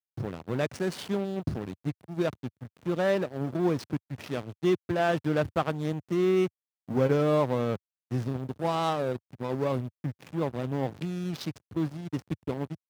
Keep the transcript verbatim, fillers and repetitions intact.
pour la relaxation, pour les découvertes culturelles. En gros, est-ce que tu cherches des plages de la farniente ou alors euh, des endroits euh, qui vont avoir une culture vraiment riche, explosive? Est-ce que tu as envie de